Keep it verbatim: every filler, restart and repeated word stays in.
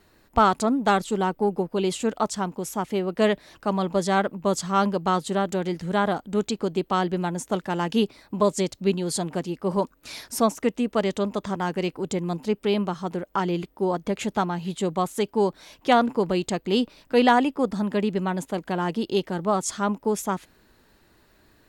पाटन, दार्चुलाको गोकुलेश्वर अछामको साफेवगर, कमल बजार, बझाङ, बाजुरा, डडेलधुरा र डोटीको दिपाल विमानस्थलका लागि बजेट विनियोजन गरिएको हो। संस्कृति, पर्यटन तथा नागरिक उड्डयन मन्त्री प्रेम बहादुर आलेको अध्यक्षतामा हिजो बसेको क्यानको बैठकले कैलालीको धनगढ़ी विमानस्थलका लागि एक अर्ब, अछामको साफ